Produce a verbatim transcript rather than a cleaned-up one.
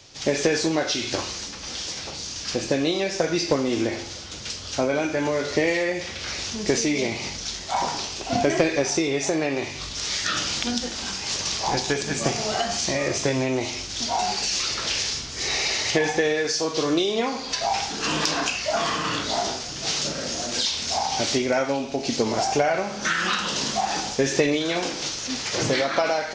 Este es un machito. Este niño está disponible. Adelante, amor. ¿Qué, qué sigue? Este, eh, sí, ese nene. Este, este, este. Este nene. Este es otro niño. Atigrado un poquito más claro. Este niño se va para acá.